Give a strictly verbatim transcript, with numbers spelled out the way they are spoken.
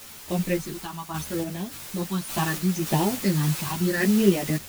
Kompresi utama Barcelona maupun secara digital dengan kehadiran miliarder